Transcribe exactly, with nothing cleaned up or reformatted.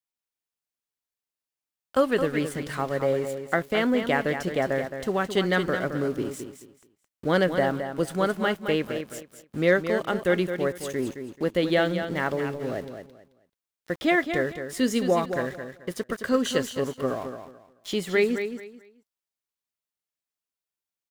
Over the recent holidays, our family gathered together to watch a number of movies. One of them was one of my favorites, Miracle on thirty-fourth Street, with a young Natalie Wood. Her character, Susie Walker, is a precocious little girl. She's raised